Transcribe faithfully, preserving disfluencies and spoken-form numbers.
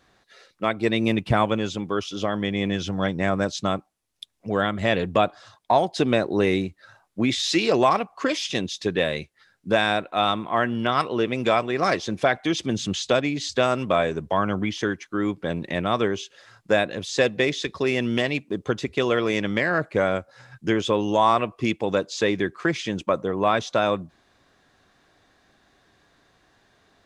Not getting into Calvinism versus Arminianism right now. That's not where I'm headed. But ultimately, we see a lot of Christians today that um, are not living godly lives. In fact, there's been some studies done by the Barna Research Group and, and others that have said basically in many, particularly in America, there's a lot of people that say they're Christians, but their lifestyle